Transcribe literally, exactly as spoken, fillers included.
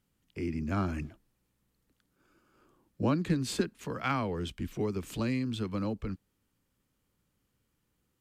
eighty-nine. One can sit for hours before the flames of an open